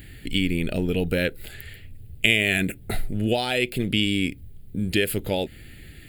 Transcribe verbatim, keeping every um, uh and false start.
eating a little bit, and why it can be difficult.